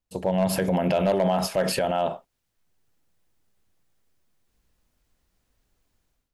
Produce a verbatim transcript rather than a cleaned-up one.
supongo, no sé, como entenderlo más fraccionado.